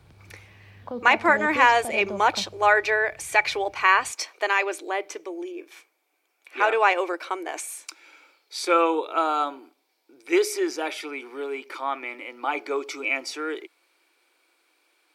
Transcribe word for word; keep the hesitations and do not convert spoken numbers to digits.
My partner has a much larger sexual past than I was led to believe. How yeah. do I overcome this? So um, this is actually really common, and my go-to answer